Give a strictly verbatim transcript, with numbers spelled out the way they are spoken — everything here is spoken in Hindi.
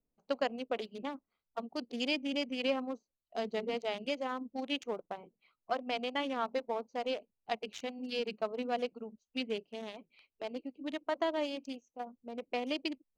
तो करनी पड़ेगी ना। हमको धीरे-धीरे, धीरे हम उस अ, जगह जाएँगे जहाँ हम पूरी छोड़ पाएँ। और मैंने ना यहाँ पे बहुत सारे एडिक्शन ये रिकवरी वाले ग्रुप्स भी देखे हैं। मैंने क्योंकि मुझे पता था ये चीज़ का, मैंने पहले भी